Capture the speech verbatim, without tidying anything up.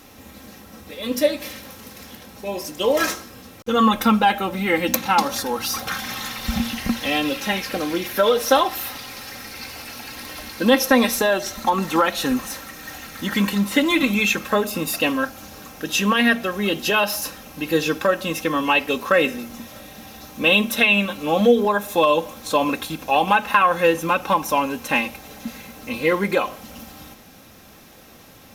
the intake, close the door. Then I'm going to come back over here and hit the power source. And the tank's going to refill itself. The next thing it says on the directions, you can continue to use your protein skimmer, but you might have to readjust because your protein skimmer might go crazy. Maintain normal water flow, so I'm going to keep all my power heads and my pumps on in the tank. And here we go.